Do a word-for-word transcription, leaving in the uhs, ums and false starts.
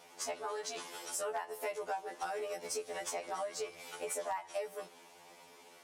technology. It's not about the federal government owning a particular technology. It's about every